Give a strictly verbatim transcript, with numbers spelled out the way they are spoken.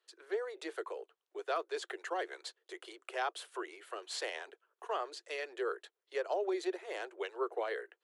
It's very difficult, without this contrivance, to keep caps free from sand, crumbs, and dirt, yet always at hand when required.